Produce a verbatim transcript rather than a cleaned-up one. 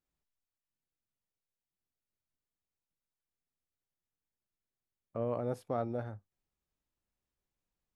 اه، انا اسمع عنها.